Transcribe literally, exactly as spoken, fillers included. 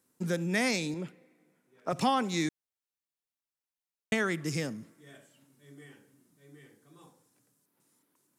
the name upon you, married to him. Yes. Amen. Amen. Come on.